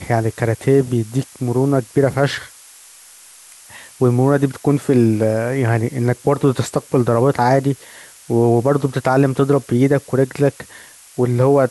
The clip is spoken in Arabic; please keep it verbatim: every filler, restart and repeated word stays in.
يعني الكاراتيه بيديك مرونة كبيرة فشخ، والمرونة دي بتكون في ال يعني انك برضه تستقبل ضربات عادي، وبرضه بتتعلم تضرب بإيدك ورجلك، واللي هو